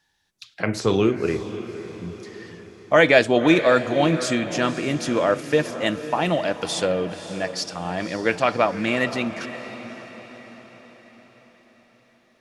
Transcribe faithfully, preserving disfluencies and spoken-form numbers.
Absolutely. All right, guys. Well, we are going to jump into our fifth and final episode next time, and we're going to talk about managing